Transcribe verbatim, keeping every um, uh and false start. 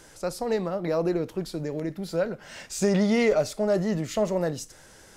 Ça sent les mains, regardez le truc se dérouler tout seul. C'est lié à ce qu'on a dit du champ journaliste.